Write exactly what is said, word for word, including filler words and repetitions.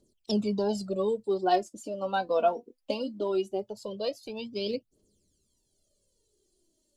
entre dois grupos lá, eu esqueci o nome agora. Tem dois, né? Então são dois filmes dele.